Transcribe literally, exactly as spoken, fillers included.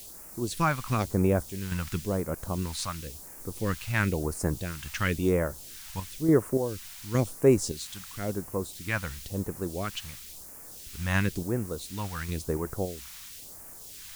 It was five o'clock in the afternoon of the bright autumnal Sunday before a candle was sent down to try the air, while three or four rough faces stood crowded close together, attentively watching it, the man at the windlass lowering as they were told.